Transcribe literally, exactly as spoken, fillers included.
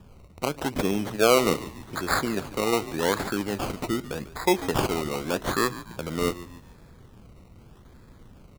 Doctor James Darlow is a senior fellow at the Allstate Institute and professor of lecture at American